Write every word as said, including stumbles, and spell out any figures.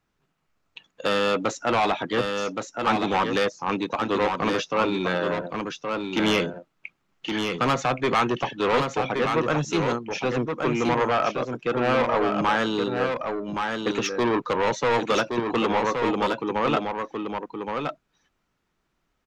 آآ باسأله على حاجات، آآ باسأله عندي على معادلات، حاجات، عندي عندي تحضيرات، أنا معادلات، عندي باشتغل تحضيرات، أنا باشتغل كيميائي. كيميائي. فأنا ساعات بيبقى عندي فأنا تحضيرات ساعات بيبقى وحاجات عندي بابقى ناسيها، تحضيرات مش لازم وحاجات بابقى كل مرّة ناسيها، بقى مش أبقى لازم كل فاكرها مرّة أو أبقى معايا ال فاكرها أو معايا ال الكشكول والكراسة وأفضل الكشكول أكتب كل مرّة، والكراسة كل مرّة، وأفضل كل أكتب مرّة، كل لأ. مرّة، كل مرّة، كل مرّة، لأ.